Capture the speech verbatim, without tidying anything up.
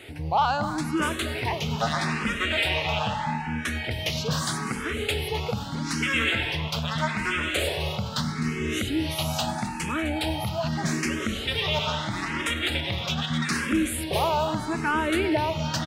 Smiles like a cat. She smiles like a fish. She smiles like a fish. He smiles like I love.